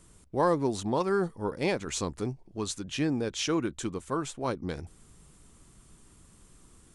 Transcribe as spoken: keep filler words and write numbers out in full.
Warrigal's mother or aunt or something was the jinn that showed it to the first white men.